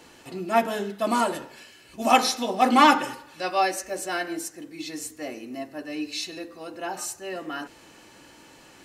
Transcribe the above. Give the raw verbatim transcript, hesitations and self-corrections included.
Najbolj tamale, v varstvo armade. Da vojska zanje skrbi že zdaj, ne pa da jih šele ko odrastejo mat.